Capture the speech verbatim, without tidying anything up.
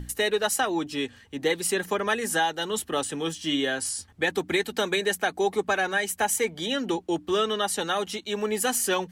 Ministério da Saúde e deve ser formalizada nos próximos dias. Beto Preto também destacou que o Paraná está seguindo o Plano Nacional de Imunização